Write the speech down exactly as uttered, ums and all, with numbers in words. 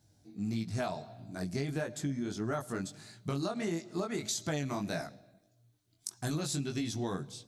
need help. And I gave that to you as a reference, but let me, let me expand on that. And listen to these words.